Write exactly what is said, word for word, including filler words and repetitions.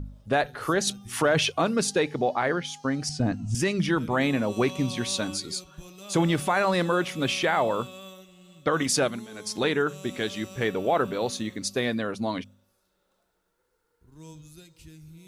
That crisp, fresh, unmistakable Irish Spring scent zings your brain and awakens your senses. So when you finally emerge from the shower, thirty-seven minutes later, because you pay the water bill so you can stay in there as long as you